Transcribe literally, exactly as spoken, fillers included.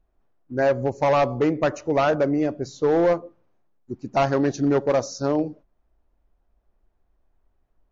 né, vou falar bem particular da minha pessoa, do que está realmente no meu coração.